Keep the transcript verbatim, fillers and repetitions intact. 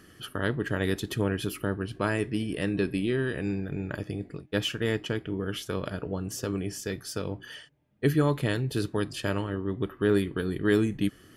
subscribe. We're trying to get to two hundred subscribers by the end of the year, and, and I think yesterday I checked, we were still at one seventy-six. So if you all can to support the channel, I would really, really, really deep